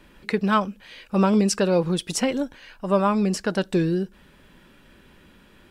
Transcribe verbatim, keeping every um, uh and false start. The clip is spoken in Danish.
i København, hvor mange mennesker der var på hospitalet, og hvor mange mennesker der døde.